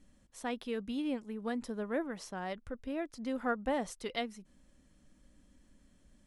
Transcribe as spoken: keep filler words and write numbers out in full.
Psyche obediently went to the riverside, prepared to do her best to execute.